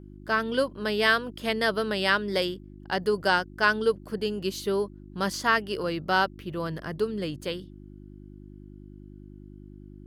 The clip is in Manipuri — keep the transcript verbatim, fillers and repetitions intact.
ꯀꯥꯡꯂꯨꯞ ꯃꯌꯥꯝ ꯈꯦꯟꯅꯕ ꯃꯌꯥꯝ ꯂꯩ, ꯑꯗꯨꯒ ꯀꯥꯡꯂꯨꯞ ꯈꯨꯗꯤꯡꯒꯤꯁꯨ ꯃꯁꯥꯒꯤ ꯑꯣꯏꯕ ꯐꯤꯔꯣꯟ ꯑꯗꯨꯝ ꯂꯩꯖꯩ꯫